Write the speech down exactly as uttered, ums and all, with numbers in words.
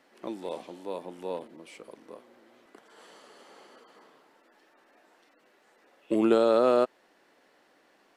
الله الله الله ما شاء الله. أولئك